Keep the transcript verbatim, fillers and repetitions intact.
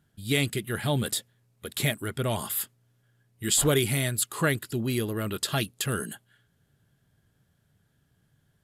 yank at your helmet, but can't rip it off. Your sweaty hands crank the wheel around a tight turn.